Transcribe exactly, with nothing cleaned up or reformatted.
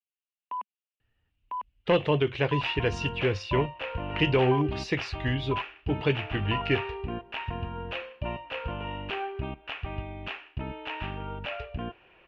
Tentant de clarifier la situation, Ridenhour s'excuse auprès du public.